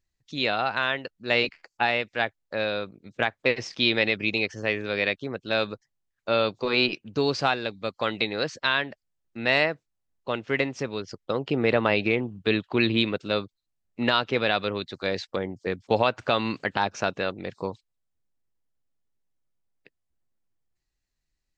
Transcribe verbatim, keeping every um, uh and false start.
किया and like I practice की मैंने ब्रीदिंग एक्सरसाइज वगैरह की मतलब अ, कोई दो साल लगभग कॉन्टिन्यूअस एंड मैं कॉन्फिडेंस से बोल सकता हूँ कि मेरा माइग्रेन बिल्कुल ही मतलब ना के बराबर हो चुका है इस पॉइंट पे बहुत कम अटैक्स आते हैं अब मेरे को।